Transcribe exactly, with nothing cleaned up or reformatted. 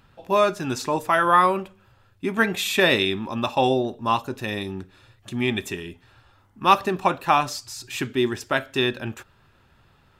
Upwards in the slow fire round, you bring shame on the whole marketing community. Marketing podcasts should be respected and